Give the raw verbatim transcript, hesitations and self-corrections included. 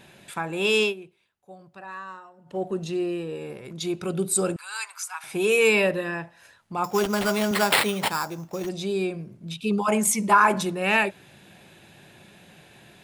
Falei, comprar um pouco de, de produtos orgânicos na feira, uma coisa mais ou menos assim, sabe? Uma coisa de, de quem mora em cidade, né?